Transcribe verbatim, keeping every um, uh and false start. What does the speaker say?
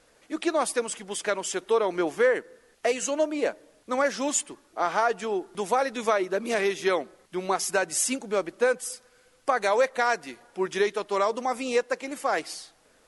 E o que nós temos que buscar no setor, ao meu ver, é isonomia. Não é justo a rádio do Vale do Ivaí, da minha região, de uma cidade de cinco mil habitantes, pagar o E C A D por direito autoral de uma vinheta que ele faz.